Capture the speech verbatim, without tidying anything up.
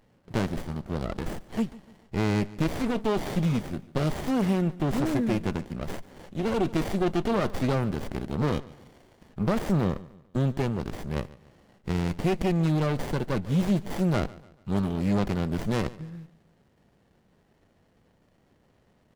ダイジェストのコーナーです。はい。えー、鉄ごとシリーズ、抜編とさせていただきます。うん、いわゆる鉄ごととは違うんですけれども、バスの運転もですね、えー、経験に裏打ちされた技術がものを言うわけなんですね。